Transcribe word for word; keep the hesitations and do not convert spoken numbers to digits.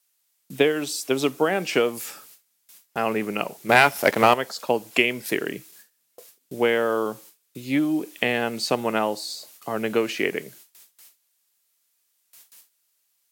there's there's a branch of, I don't even know, math, economics called game theory, where you and someone else are negotiating.